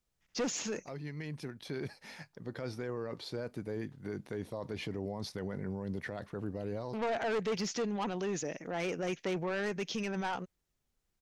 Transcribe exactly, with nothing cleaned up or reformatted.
Just oh, you mean to, to because they were upset that they that they thought they should have won, so they went and ruined the track for everybody else, or, or they just didn't want to lose it, right? Like they were the king of the mountain,